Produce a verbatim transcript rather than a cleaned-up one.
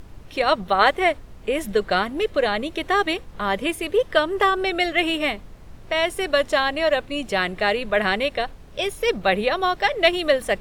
क्या बात है! इस दुकान में पुरानी किताबें आधे से भी कम दाम में मिल रही हैं। पैसे बचाने और अपनी जानकारी बढ़ाने का इससे बढ़िया मौका नहीं मिल सकता।